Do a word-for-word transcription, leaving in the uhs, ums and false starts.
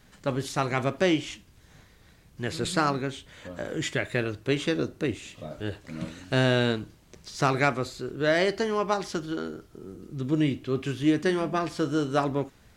Talvez salgava peixe nessas salgas, claro. uh, isto é, que era de peixe, era de peixe. Claro. Uh, salgava-se, eu tenho uma balsa de, de Bonito, outros dias tenho uma balsa de, de Alba.